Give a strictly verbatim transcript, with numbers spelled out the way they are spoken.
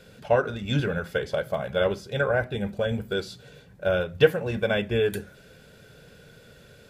part of the user interface, I find. That I was interacting and playing with this uh, differently than I did